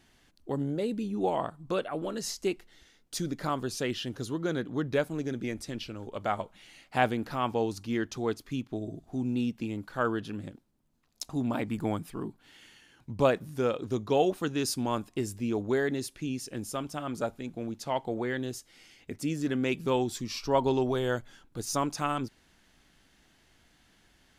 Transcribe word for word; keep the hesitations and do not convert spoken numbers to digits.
Or maybe you are, but I want to stick to the conversation because we're gonna we're definitely gonna be intentional about having convos geared towards people who need the encouragement, who might be going through. But the the goal for this month is the awareness piece. And sometimes I think when we talk awareness, it's easy to make those who struggle aware, but sometimes